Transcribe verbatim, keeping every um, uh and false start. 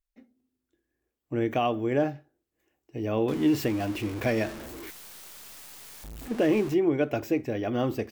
我哋教會咧就有啲成人團契啊，啲弟兄姊妹嘅特色就係飲飲食